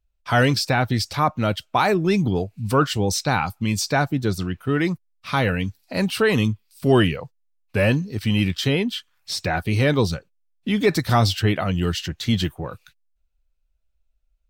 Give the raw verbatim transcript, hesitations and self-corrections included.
Hiring Staffy's top-notch bilingual virtual staff means Staffy does the recruiting, hiring, and training for you. Then, if you need a change, Staffy handles it. You get to concentrate on your strategic work.